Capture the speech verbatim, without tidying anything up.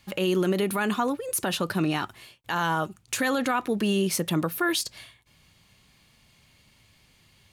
a limited run Halloween special coming out. Uh, trailer drop will be September first.